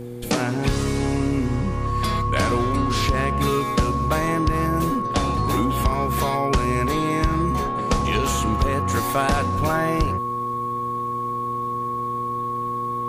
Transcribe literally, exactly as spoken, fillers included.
That old shack looked abandoned, roof all falling in, just some petrified planks.